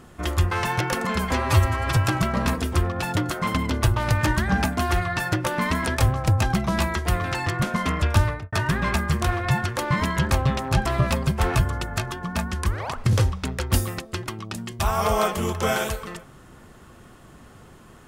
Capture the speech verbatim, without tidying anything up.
Àwa dúpẹ́,